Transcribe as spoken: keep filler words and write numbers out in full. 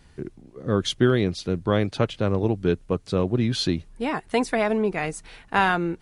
are experienced that Brian touched on a little bit, but uh, what do you see? Yeah, thanks for having me, guys. Um,